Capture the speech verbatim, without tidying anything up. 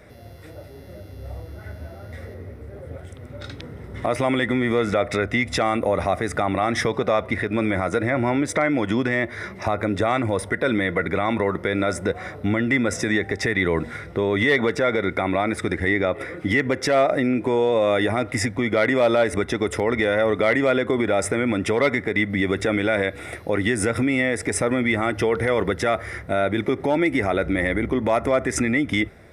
अस्सलाम वालेकुम viewers, doctor Atiq चांद और हाफिज़ कामरान शौकत आपकी खिदमत में हाज़िर हैं। हम हम इस टाइम मौजूद हैं हाकम जान हॉस्पिटल में, बडग्राम रोड पे नज़द मंडी मस्जिद या कचहरी रोड। तो ये एक बच्चा, अगर कामरान इसको दिखाइएगा आप, ये बच्चा इनको यहाँ किसी कोई गाड़ी वाला इस बच्चे को छोड़ गया है और गाड़ी वाले को भी रास्ते में मंचौरा के करीब ये बच्चा मिला है और ये ज़ख्मी है, इसके सर में भी यहाँ चोट है और बच्चा बिल्कुल कोमे की हालत में है। बिल्कुल बात बात इसने नहीं की।